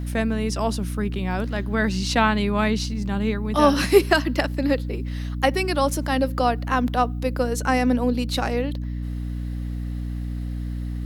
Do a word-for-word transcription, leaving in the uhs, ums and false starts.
family is also freaking out. Like, where's Ishani? Why is she not here with oh, us? Oh, yeah, definitely. I think it also kind of got amped up because I am an only child.